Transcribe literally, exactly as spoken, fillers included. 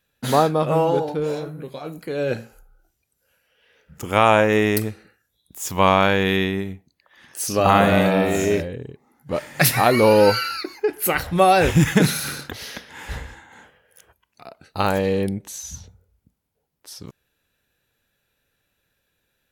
Mal machen, oh, bitte. Mann, Ranke. Drei, zwei, zwei. Eins. Hallo. Sag mal. Eins.